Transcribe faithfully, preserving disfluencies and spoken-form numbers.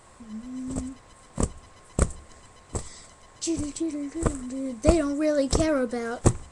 They don't really care about